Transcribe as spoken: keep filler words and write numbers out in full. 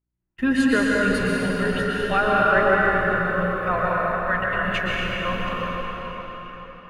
Two struggling soldiers, while a breaker of power, were an infantry mounted.